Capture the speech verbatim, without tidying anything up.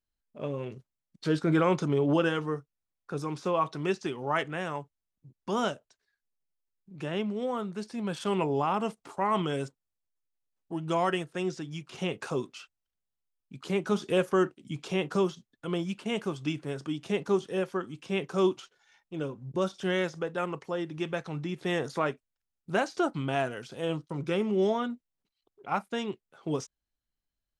Um, Drake's gonna get on to me or whatever, because I'm so optimistic right now. But game one, this team has shown a lot of promise regarding things that you can't coach. You can't coach effort. You can't coach. I mean, you can't coach defense, but you can't coach effort. You can't coach, you know, bust your ass back down the play to get back on defense. Like, that stuff matters. And from game one, I think was